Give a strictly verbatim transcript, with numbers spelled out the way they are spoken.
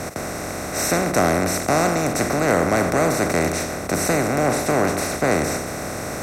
Sometimes I'll need to clear my browser cache to save more storage space.